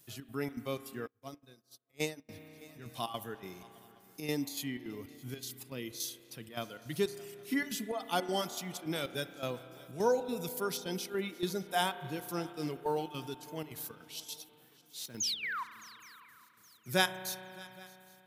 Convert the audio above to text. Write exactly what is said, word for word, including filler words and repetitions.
is you bring both your abundance and your poverty into this place together. Because here's what I want you to know, that the world of the first century isn't that different than the world of the twenty-first century. That